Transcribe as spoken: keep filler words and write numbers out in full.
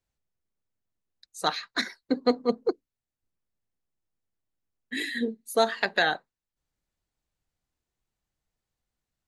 صح. صح فعلا.